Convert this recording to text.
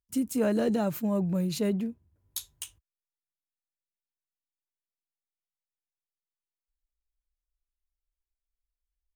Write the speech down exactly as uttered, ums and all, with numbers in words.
Títí ọlọ́dà fún ọgbọ̀n ìṣẹ́jú.